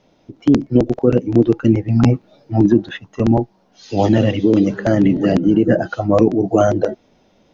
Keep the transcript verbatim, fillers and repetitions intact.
Ati “No gukora imodoka ni bimwe mu byo dufitemo ubunararibonye kandi byagirira akamaro u Rwanda